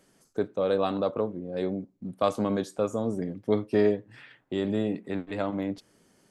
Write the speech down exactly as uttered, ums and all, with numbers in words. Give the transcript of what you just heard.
escritório e lá não dá pra ouvir. Aí eu faço uma meditaçãozinha, porque ele, ele realmente